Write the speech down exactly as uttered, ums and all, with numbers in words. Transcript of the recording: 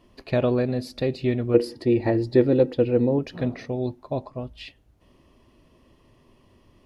Carolina State University has developed a remote control cockroach.